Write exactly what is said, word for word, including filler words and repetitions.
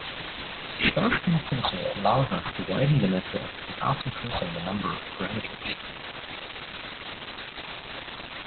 The Austrian principle allows us to widen the network without increasing the number of parameters.